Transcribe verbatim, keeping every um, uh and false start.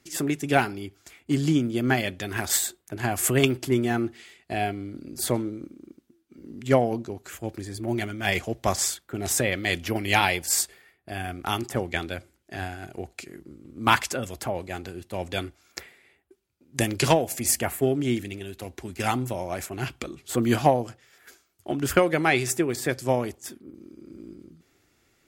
liksom lite grann i, i linje med den här, den här förenklingen eh, som jag och förhoppningsvis många med mig hoppas kunna se med Jony Ives eh, antågande eh, och maktövertagande utav den, den grafiska formgivningen utav programvara ifrån Apple. Som ju har, om du frågar mig, historiskt sett varit